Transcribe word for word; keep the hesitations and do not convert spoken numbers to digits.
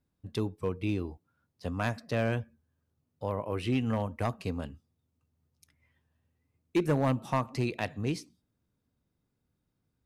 to produce the master or original document. If the one party admits